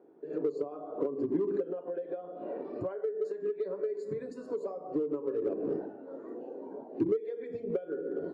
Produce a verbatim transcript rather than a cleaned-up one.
को साथ कंट्रीब्यूट करना पड़ेगा, प्राइवेट सेक्टर के हमें एक्सपीरियंसेस को साथ जोड़ना पड़ेगा टू मेक एवरीथिंग बेटर।